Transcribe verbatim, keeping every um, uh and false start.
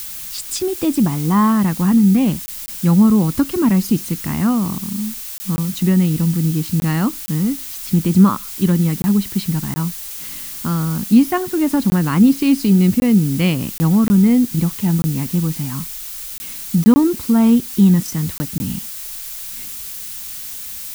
시침이 떼지 말라라고 하는데 영어로 어떻게 말할 수 있을까요? 어, 주변에 이런 분이 계신가요? 네? 시침이 떼지 마! 이런 이야기 하고 싶으신가 봐요. 어, 일상 속에서 정말 많이 쓰일 수 있는 표현인데 영어로는 이렇게 한번 이야기해 보세요. Don't play innocent with me.